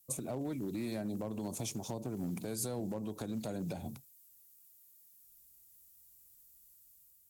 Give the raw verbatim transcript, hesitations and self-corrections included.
في الاول، ودي يعني برضو ما فيهاش مخاطر، ممتازه. وبرضو اتكلمت عن الذهب.